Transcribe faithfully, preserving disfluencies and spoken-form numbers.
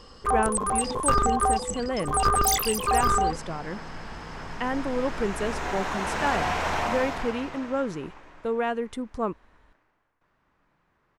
Crowned the beautiful Princess Helene, Prince Vasily's daughter, and the little princess Bolkonskaya, very pretty and rosy, though rather too plump.